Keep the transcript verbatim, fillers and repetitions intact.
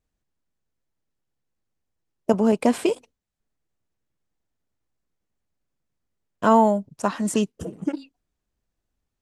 طب وهيكفي؟ اه صح، نسيت.